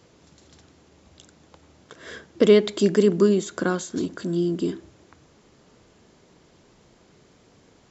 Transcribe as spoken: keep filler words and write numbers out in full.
редкие грибы из красной книги